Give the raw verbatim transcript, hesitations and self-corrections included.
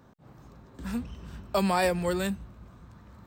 Amaya Moreland.